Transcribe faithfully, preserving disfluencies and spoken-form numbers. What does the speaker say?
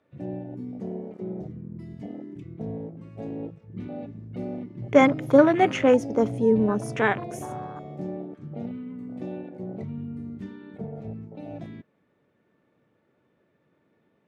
Then fill in the trays with a few more strokes.